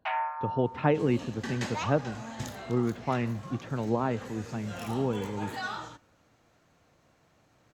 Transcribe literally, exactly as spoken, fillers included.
to hold tightly to the things of heaven, where we would find eternal life, where we find joy, where we